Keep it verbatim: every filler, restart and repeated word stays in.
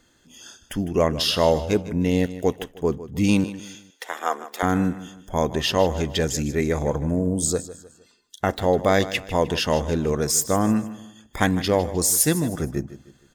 تورانشاه ابن قطب الدین تهمتن پادشاه جزیره هرمز، اتابک پادشاه لرستان، پنجاه و سه مورد